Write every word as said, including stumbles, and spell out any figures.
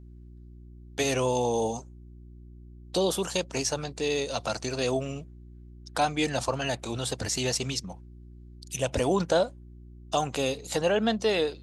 Pero todo surge precisamente a partir de un cambio en la forma en la que uno se percibe a sí mismo. Y la pregunta, aunque generalmente